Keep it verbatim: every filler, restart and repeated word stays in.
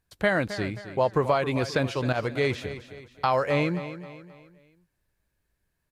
transparency while providing essential navigation. Our aim?